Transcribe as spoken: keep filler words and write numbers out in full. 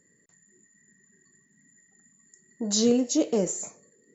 джили джи эс